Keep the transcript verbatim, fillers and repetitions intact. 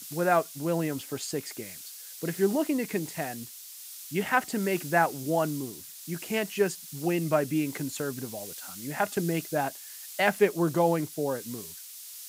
without Williams for six games. But if you're looking to contend, you have to make that one move. You can't just win by being conservative all the time. You have to make that F it, we're going for it move.